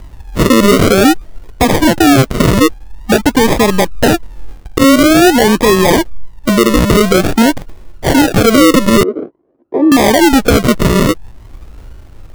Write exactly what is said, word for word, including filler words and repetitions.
Batukeshwar Dutt, Venkaiah, Durgabai Deshmukh, Shri Arvind Giri and Madam Gita Ji.